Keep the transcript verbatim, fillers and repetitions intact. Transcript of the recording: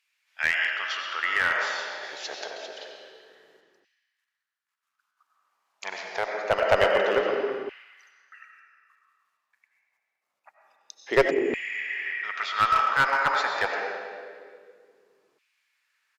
Hay consultorías, etcétera, etcétera. ¿Tienes internet? También, también por teléfono. Fíjate, en lo personal nunca, nunca me sentí